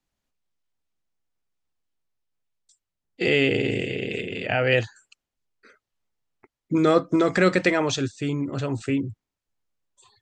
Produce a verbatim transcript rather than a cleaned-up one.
Eh, a ver, no, no creo que tengamos el fin, o sea, un fin.